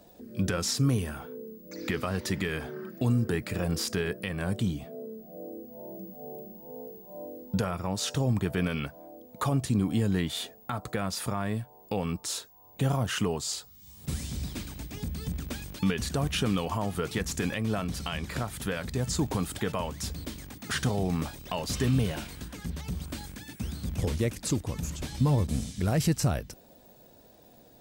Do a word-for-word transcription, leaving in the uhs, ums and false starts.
Das Meer. Gewaltige, unbegrenzte Energie. Daraus Strom gewinnen, kontinuierlich, abgasfrei und geräuschlos. Mit deutschem Know-how wird jetzt in England ein Kraftwerk der Zukunft gebaut. Strom aus dem Meer. Projekt Zukunft. Morgen, gleiche Zeit.